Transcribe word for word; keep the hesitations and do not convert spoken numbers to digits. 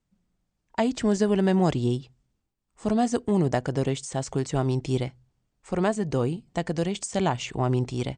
Aici Muzeul Memoriei. Formează unu dacă dorești să asculți o amintire. Formează doi dacă dorești să lași o amintire.